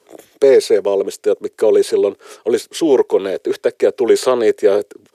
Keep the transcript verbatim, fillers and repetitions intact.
P C-valmistajat, mitkä oli silloin, oli suurkoneet. Yhtäkkiä tuli Sanit ja